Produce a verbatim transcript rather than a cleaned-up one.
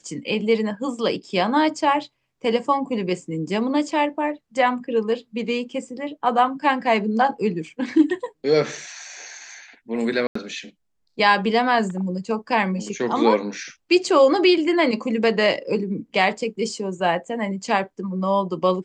için ellerini hızla iki yana açar, telefon kulübesinin camına çarpar, cam kırılır, bileği kesilir, adam kan kaybından ölür. Öf, bunu bilemezmişim. Ya bilemezdim bunu, çok Bu karmaşık çok ama zormuş. birçoğunu bildin, hani kulübede ölüm gerçekleşiyor zaten, hani çarptı mı ne oldu, balık